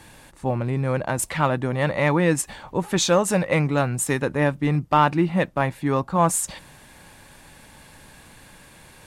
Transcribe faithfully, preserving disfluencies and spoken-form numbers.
Formerly known as Caledonian Airways, officials in England say that they have been badly hit by fuel costs.